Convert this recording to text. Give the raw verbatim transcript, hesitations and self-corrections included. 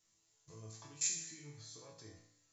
включи фильм сваты